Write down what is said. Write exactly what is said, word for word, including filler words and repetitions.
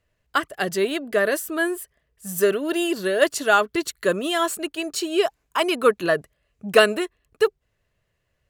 اتھ عجٲیب گرس منٛز ضروری رٲچھ راوٹھٕچ کٔمی آسنہٕ کنۍ چھ یہ انہِ گوٚٹ لد، گندٕ تہٕ